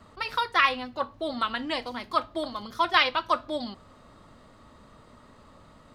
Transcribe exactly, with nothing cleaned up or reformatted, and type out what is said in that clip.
ไม่เข้าใจไงกดปุ่มอะมันเหนื่อยตรงไหนกดปุ่มอะมึงเข้าใจปะกดปุ่ม